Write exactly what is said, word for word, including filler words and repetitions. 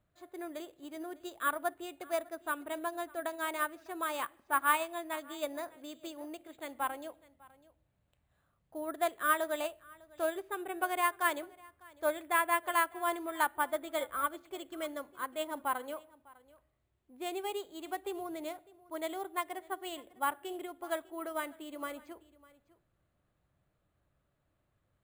വർഷത്തിനുള്ളിൽ ഇരുന്നൂറ്റി അറുപത്തിയെട്ട് പേർക്ക് സംരംഭങ്ങൾ തുടങ്ങാൻ ആവശ്യമായ സഹായങ്ങൾ നൽകിയെന്ന് വി പി ഉണ്ണികൃഷ്ണൻ പറഞ്ഞു. കൂടുതൽ ആളുകളെ തൊഴിൽ സംരംഭകരാക്കാനും തൊഴിൽദാതാക്കളാക്കുവാനുമുള്ള പദ്ധതികൾ ആവിഷ്കരിക്കുമെന്നും അദ്ദേഹം പറഞ്ഞു. ജനുവരി ഇരുപത്തിമൂന്നിന് പുനലൂർ നഗരസഭയിൽ വർക്കിംഗ് ഗ്രൂപ്പുകൾ കൂടുവാൻ തീരുമാനിച്ചു.